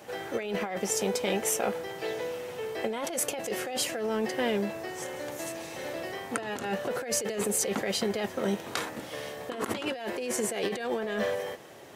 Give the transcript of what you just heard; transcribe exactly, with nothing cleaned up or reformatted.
rain harvesting tank, so, and that has kept it fresh for a long time. But uh, of course it doesn't stay fresh indefinitely. Now, the thing about these is that you don't want to